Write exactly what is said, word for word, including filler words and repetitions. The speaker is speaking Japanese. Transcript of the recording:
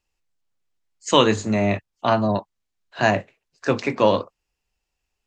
そうですね。あの、はい。こ結構、